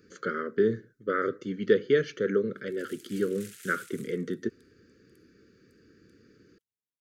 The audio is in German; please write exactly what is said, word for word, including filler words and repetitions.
Aufgabe war die Wiederherstellung einer Regierung nach dem Ende des